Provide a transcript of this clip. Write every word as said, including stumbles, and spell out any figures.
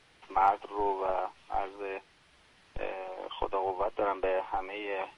مرد رو و عرض خدا قوت دارم به همه